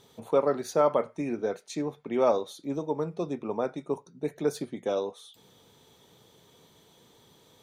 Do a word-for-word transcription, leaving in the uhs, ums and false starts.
fue realizada a partir de archivos privados y documentos diplomáticos desclasificados.